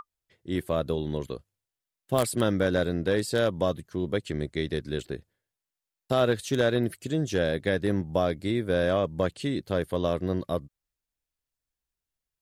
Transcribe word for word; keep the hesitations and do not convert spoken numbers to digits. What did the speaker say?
ifadə olunurdu. Fars mənbələrində isə Badkubə kimi qeyd edilirdi. Tarixçilərin fikrincə, qədim Baqi və ya Baki tayfalarının ad